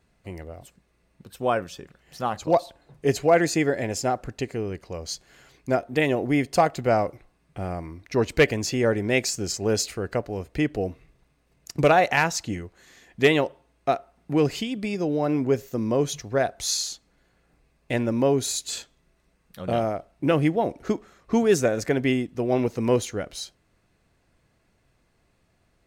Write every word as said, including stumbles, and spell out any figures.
about. It's wide receiver. It's not it's close. Wa- it's wide receiver, and it's not particularly close. Now, Daniel, we've talked about um, George Pickens. He already makes this list for a couple of people. But I ask you, Daniel, uh, will he be the one with the most reps and the most... Oh, no. Uh, no, he won't. Who Who is that? It's going to be the one with the most reps.